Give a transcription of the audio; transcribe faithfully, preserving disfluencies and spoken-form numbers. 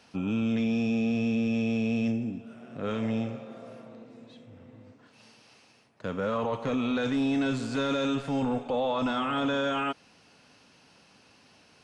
آمين. تبارك الذي نزل الفرقان على